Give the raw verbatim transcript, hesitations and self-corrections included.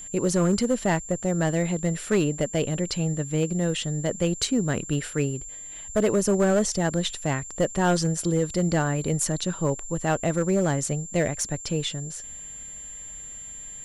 It was owing to the fact that their mother had been freed that they entertained the vague notion that they too might be freed, but it was a well-established fact that thousands lived and died in such a hope without ever realizing their expectations.